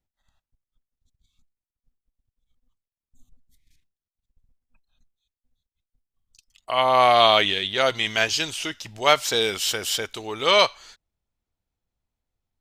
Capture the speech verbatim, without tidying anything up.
Aïe, aïe, aïe, mais imagine ceux qui boivent ce- ce- cette eau-là.